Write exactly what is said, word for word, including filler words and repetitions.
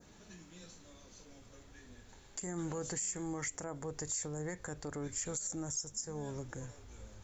кем в будущем может работать человек который учился на социолога